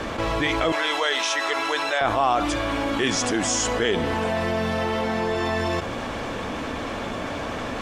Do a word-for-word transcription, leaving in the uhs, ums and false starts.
The only way she can win their heart is to spin.